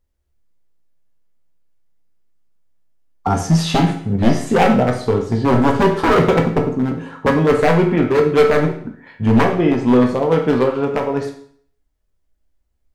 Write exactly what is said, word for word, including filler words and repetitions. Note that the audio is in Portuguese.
Assisti, viciadaço, assisti a vida toda. Quando lançava o episódio, eu já tava. De uma vez, lançava o episódio, eu já tava lá